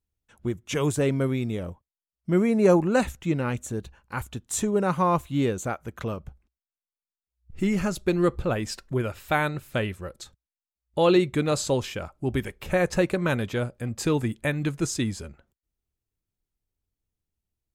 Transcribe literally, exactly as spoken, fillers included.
with Jose Mourinho. Mourinho left United after two and a half years at the club. He has been replaced with a fan favourite. Ole Gunnar Solskjaer will be the caretaker manager until the end of the season.